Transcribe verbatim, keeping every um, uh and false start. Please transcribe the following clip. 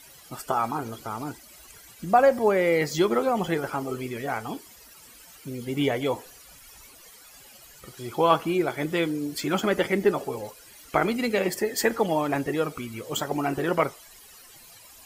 No estaba mal, no estaba mal. Vale, pues yo creo que vamos a ir dejando el vídeo ya, ¿no? Diría yo. Porque si juego aquí, la gente... Si no se mete gente, no juego. Para mí tiene que ser como el anterior vídeo. O sea, como el anterior partido.